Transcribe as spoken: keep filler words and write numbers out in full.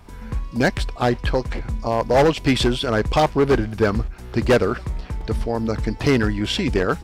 Next, I took uh, all those pieces and I pop riveted them together to form the container you see there.